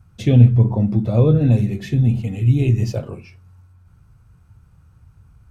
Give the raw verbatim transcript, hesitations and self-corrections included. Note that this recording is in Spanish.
Aplicaciones por computadora en la Dirección de Ingeniería y Desarrollo.